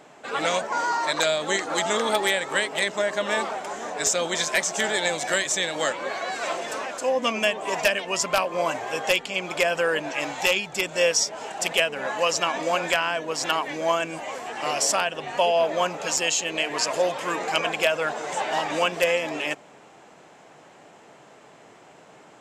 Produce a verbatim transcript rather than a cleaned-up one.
You know, and uh, we, we knew we had a great game plan coming in, and so we just executed, and it was great seeing it work. I told them that, that it was about one, that they came together and, and they did this together. It was not one guy, it was not one uh, side of the ball, one position. It was a whole group coming together on one day. and, and